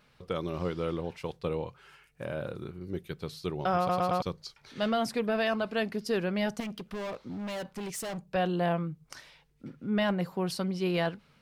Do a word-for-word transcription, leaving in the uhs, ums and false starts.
Det är några höjdare eller hotshottare och eh, mycket testosteron. Ja. Så, så, så att... Men man skulle behöva ändra på den kulturen. Men jag tänker på med till exempel eh, människor som ger